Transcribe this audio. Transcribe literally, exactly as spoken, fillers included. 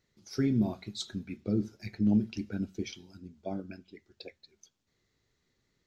Free markets can be both economically beneficial and environmentally protective.